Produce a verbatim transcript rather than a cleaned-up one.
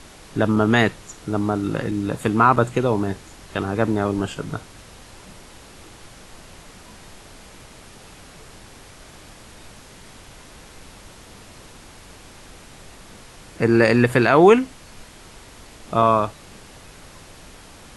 لما مات، لما ال... ال... في المعبد كده ومات، كان عجبني أوي المشهد ده. اللي, اللي في الأول. اه